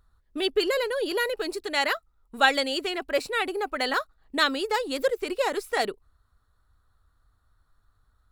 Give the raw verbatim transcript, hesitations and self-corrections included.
మీ పిల్లలను ఇలానే పెంచుతున్నారా? వాళ్ళని ఏదైనా ప్రశ్న అడిగినప్పుడల్లా నా మీద ఎదురు తిరిగి అరుస్తారు.